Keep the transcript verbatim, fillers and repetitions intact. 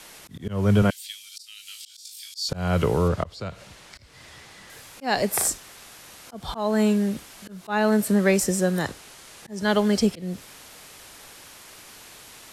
you know, Linda and I feel that it's not enough just to feel sad or upset. Yeah, it's appalling, the violence and the racism that has not only taken